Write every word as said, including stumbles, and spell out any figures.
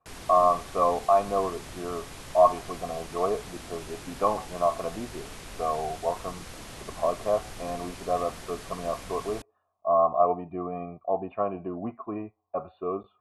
Um, so I know that you're obviously going to enjoy it, because if you don't, you're not going to be here. So welcome to the podcast, and we should have episodes coming out shortly. Um, I will be doing, I'll be trying to do weekly episodes